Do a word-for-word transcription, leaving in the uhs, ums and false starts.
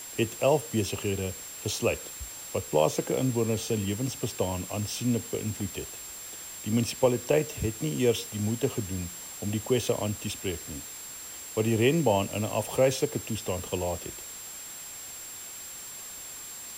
het elf besighede gesluit, wat plaaslike inwoners se lewensbestaan aansienlik beïnvloed het. Die munisipaliteit het nie eers die moeite gedoen om die kwesse aan te spreek nie, wat die renbaan in 'n afgryslike toestand gelaat het.